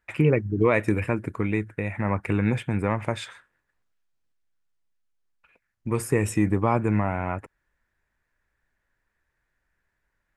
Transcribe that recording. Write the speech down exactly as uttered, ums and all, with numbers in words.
احكي لك دلوقتي دخلت كلية ايه، احنا ما اتكلمناش من زمان فشخ. بص يا سيدي، بعد ما